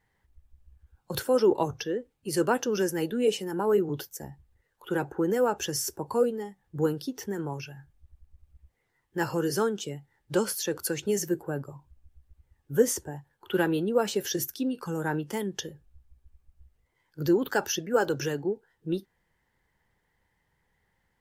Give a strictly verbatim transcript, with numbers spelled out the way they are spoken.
Otworzył oczy i zobaczył, że znajduje się na małej łódce, która płynęła przez spokojne, błękitne morze. Na horyzoncie dostrzegł coś niezwykłego. Wyspę, która mieniła się wszystkimi kolorami tęczy. Gdy łódka przybiła do brzegu, Mickey